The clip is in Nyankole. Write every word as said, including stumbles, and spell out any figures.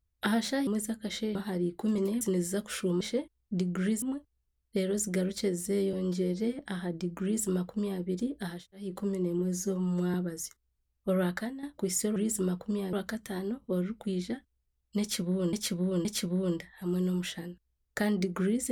aha shaaha emwe z'akasheeshe hari ikumi n'ebiri niziza kushuuma diguri zimwe reero zigaruke zeyongyere aha diguri makumi abiri aha shaaha ikumi n'emwe z'omumwabazyo. Orwakana kwisa diguri makumi abiri, orwakataano orukwija n'ekibunda n'ekibunda n'ekibunda hamwe n'omushana kandi diguri